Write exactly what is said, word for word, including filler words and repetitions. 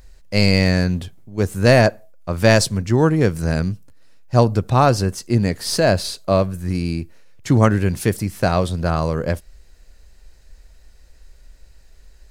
And with that, a vast majority of them held deposits in excess of the two hundred fifty thousand dollars F